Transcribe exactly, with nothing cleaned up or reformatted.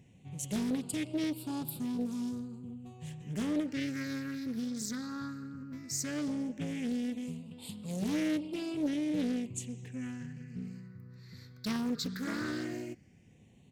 It's gonna take me far from home. I'm gonna be there in his arms. So baby, there ain't no need to cry. Don't you cry.